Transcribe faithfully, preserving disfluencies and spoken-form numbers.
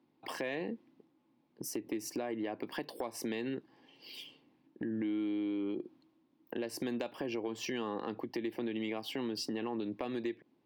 Après, c'était cela il y a à peu près trois semaines. Le... La semaine d'après, j'ai reçu un, un coup de téléphone de l'immigration me signalant de ne pas me déplacer